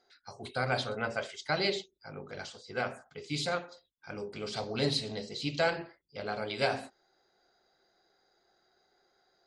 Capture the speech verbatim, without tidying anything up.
ajustar las ordenanzas fiscales a lo que la sociedad precisa, a lo que los abulenses necesitan y a la realidad.